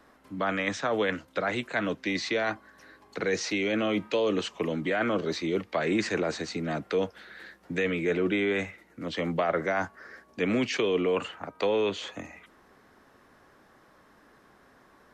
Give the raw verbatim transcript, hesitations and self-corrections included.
Vanessa, bueno, trágica noticia reciben hoy todos los colombianos, recibe el país. El asesinato de Miguel Uribe nos embarga de mucho dolor a todos.